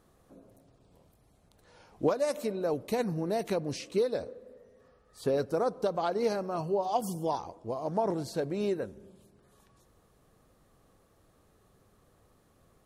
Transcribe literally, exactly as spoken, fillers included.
ولكن لو كان هناك مشكلة سيترتب عليها ما هو أفظع وأمر سبيلا